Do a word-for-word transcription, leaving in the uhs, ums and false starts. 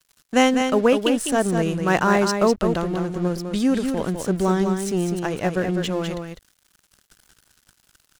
Then, then awaking, awaking suddenly, suddenly, my eyes opened on one of the most beautiful and sublime scenes I ever enjoyed.